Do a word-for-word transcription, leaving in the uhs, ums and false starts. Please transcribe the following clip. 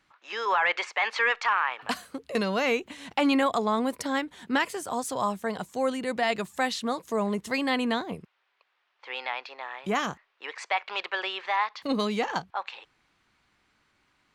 You are a dispenser of time. In a way. And you know, along with time, Max is also offering a four-liter bag of fresh milk for only three ninety-nine. three ninety-nine? Yeah. You expect me to believe that? Well, yeah. Okay.